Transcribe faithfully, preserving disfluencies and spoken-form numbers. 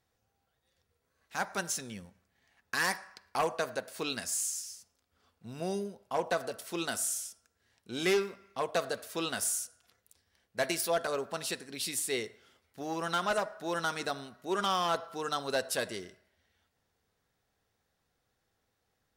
happens in you, act out of that fullness, move out of that fullness, live out of that fullness. That is what our Upanishad Rishis say, Purnamada Purnamidam Purnat Purnamudachyate.